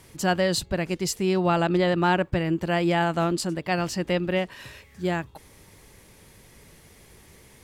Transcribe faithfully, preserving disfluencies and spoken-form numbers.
Jades per aquest estiu a l'Ametlla de Mar per entrar ja doncs, de cara al setembre ja